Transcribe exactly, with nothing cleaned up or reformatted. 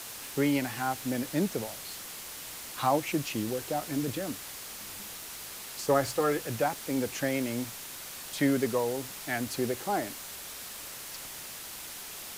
three and a half minute intervals. How should she work out in the gym? So I started adapting the training to the goal and to the client.